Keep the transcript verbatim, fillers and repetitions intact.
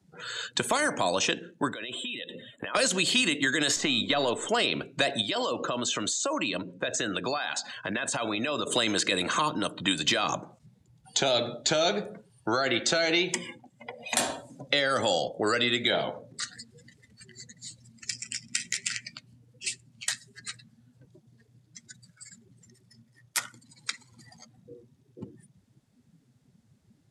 To fire polish it, we're going to heat it. Now, as we heat it, you're going to see yellow flame. That yellow comes from sodium that's in the glass, and that's how we know the flame is getting hot enough to do the job. Tug, tug, righty-tighty, air hole. We're ready to go.